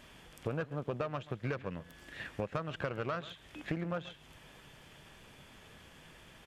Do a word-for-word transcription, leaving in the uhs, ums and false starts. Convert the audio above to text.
Τον έχουμε κοντά μας στο τηλέφωνο. Ο Θάνος Καρβελάς, φίλοι μας,